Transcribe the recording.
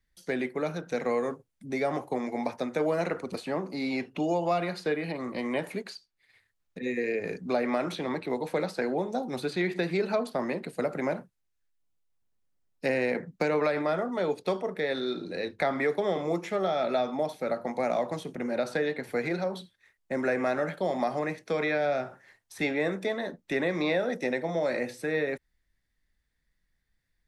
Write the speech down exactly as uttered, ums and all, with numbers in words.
películas de terror, digamos, con, con bastante buena reputación y tuvo varias series en, en Netflix. Eh, Bly Manor, si no me equivoco, fue la segunda. No sé si viste Hill House también, que fue la primera. Eh, pero Bly Manor me gustó porque el, el cambió como mucho la, la atmósfera comparado con su primera serie que fue Hill House. En Bly Manor es como más una historia, si bien tiene, tiene miedo y tiene como ese